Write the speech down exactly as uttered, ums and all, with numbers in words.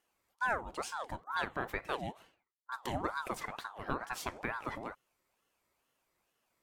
因为我就是一个没有办法的人，你给我一个产品，然后就先不要来了。